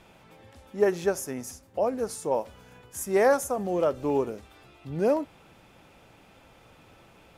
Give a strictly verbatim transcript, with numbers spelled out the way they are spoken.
e adjacências. Olha só, se essa moradora não